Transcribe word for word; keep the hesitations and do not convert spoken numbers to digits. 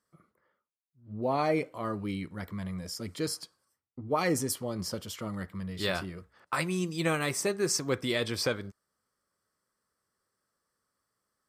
why are we recommending this? Like, just why is this one such a strong recommendation yeah. to you? I mean, you know, and I said this with The Edge of Seventeen.